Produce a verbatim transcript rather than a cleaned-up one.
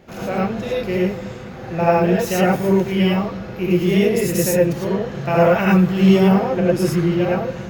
que la ley se apropia y es ese centro para ampliar la posibilidad